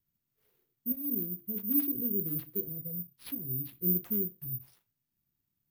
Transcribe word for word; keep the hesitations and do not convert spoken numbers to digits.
Lani has recently released the album "Sound in the Cave House".